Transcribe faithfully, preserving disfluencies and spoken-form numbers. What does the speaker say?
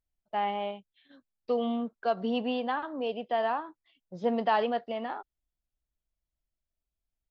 पता है। तुम कभी भी ना मेरी तरह जिम्मेदारी मत लेना।